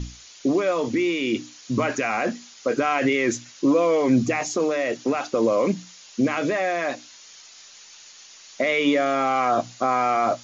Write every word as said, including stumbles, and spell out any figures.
will be badad. Badad is lone, desolate, left alone. Naveh, a uh, uh,